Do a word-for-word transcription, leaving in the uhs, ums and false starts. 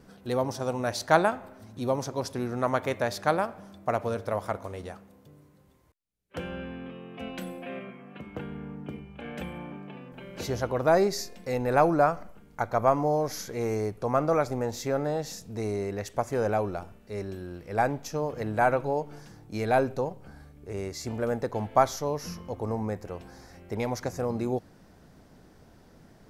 Le vamos a dar una escala y vamos a construir una maqueta a escala para poder trabajar con ella. Si os acordáis, en el aula acabamos eh, tomando las dimensiones del espacio del aula, el, el ancho, el largo y el alto, eh, simplemente con pasos o con un metro. Teníamos que hacer un dibujo.